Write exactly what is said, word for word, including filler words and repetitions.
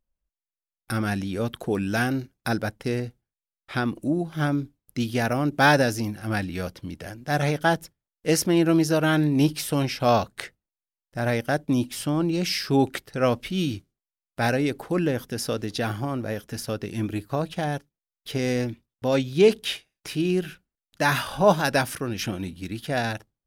عملیات کلاً، البته هم او هم دیگران بعد از این عملیات میدن. در حقیقت اسم این رو میذارن نیکسون شاک. در حقیقت نیکسون یه شوک تراپی برای کل اقتصاد جهان و اقتصاد امریکا کرد که با یک تیر ده ها هدف رو نشانه گیری کرد